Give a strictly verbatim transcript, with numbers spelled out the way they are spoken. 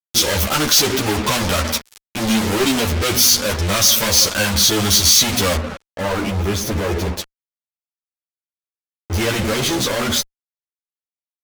of unacceptable conduct in the awarding of bids at NASFAS and Services SETA are investigated. The allegations are